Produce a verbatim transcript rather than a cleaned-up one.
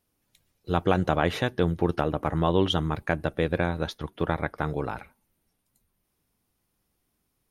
La planta baixa té un portal de permòdols emmarcat de pedra d'estructura rectangular.